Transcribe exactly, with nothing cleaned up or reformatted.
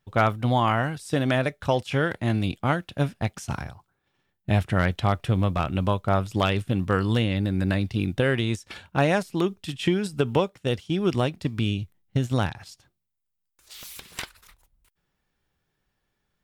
of Noir, Cinematic Culture, and the Art of Exile. After I talked to him about Nabokov's life in Berlin in the nineteen thirties, I asked Luke to choose the book that he would like to be his last.